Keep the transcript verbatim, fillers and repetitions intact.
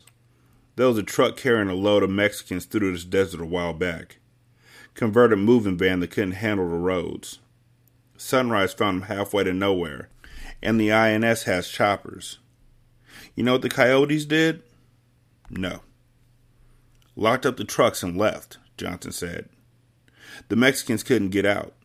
There was a truck carrying a load of Mexicans through this desert a while back. Converted moving van that couldn't handle the roads. Sunrise found them halfway to nowhere, and the I N S has choppers. You know what the coyotes did? No. Locked up the trucks and left, Johnson said. The Mexicans couldn't get out.